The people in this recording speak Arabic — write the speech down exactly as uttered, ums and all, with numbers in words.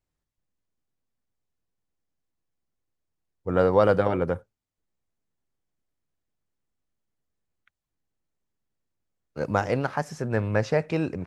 ولا ولا ده ولا ده؟ مع ان حاسس ان المشاكل